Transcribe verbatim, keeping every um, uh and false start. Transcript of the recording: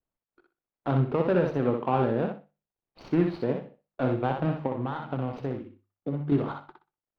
Amb tota la seva còlera, Circe es va transformar en ocell, un pilot.